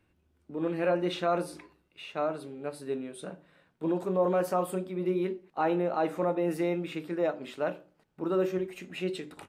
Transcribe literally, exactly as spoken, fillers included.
Bunun herhalde şarj şarj nasıl deniyorsa. Bununki normal Samsung gibi değil. Aynı iPhone'a benzeyen bir şekilde yapmışlar. Burada da şöyle küçük bir şey çıktı.